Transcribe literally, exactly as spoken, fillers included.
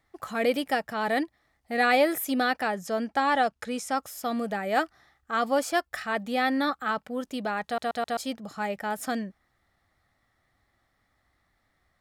खडेरीका कारण रायलसीमाका जनता र कृषक समुदाय आवश्यक खाद्यान्न आपूर्तिबाट वञ्चित भएका छन्।